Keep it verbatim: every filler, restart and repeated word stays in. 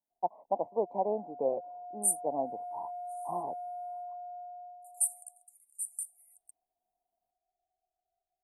あ、なんかすごいチャレンジでいいじゃないですか。はい。